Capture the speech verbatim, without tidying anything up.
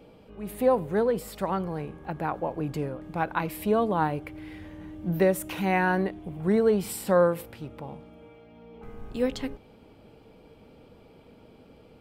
We feel really strongly about what we do, but I feel like this can really serve people. Your tech